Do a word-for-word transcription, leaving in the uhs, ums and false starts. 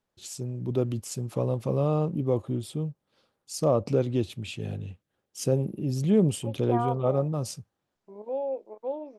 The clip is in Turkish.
bitsin, bu da bitsin falan falan bir bakıyorsun saatler geçmiş yani. Sen izliyor musun Peki televizyon abi aran nasıl? ne, ne